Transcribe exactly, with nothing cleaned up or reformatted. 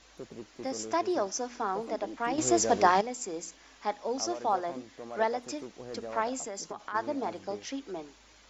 The study also found that the prices for dialysis had also fallen relative to prices for other medical treatment.